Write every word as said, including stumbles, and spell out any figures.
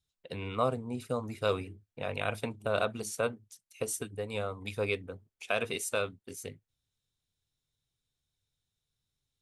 النار النيفة نظيفة أوي، يعني عارف أنت قبل السد تحس الدنيا نظيفة جدا، مش عارف إيه السبب إزاي.